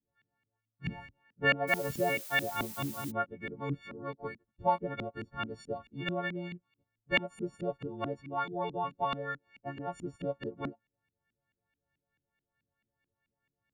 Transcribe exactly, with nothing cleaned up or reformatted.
But like I said, I, I, you, you have to get emotional real quick talking about this kind of stuff, you know what I mean? That's the stuff that lights my world on fire, and that's the stuff that when